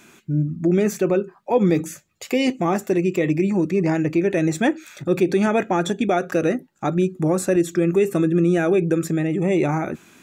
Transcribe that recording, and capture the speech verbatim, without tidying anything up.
Women's double और mix, ठीक है। ये पांच तरह की कैटेगरी होती है, ध्यान रखिएगा टेनिस में। ओके, तो यहाँ पर पांचों की बात कर रहे हैं। अभी बहुत सारे स्टूडेंट को ये समझ में नहीं आया होगा, एकदम से मैंने जो है यहाँ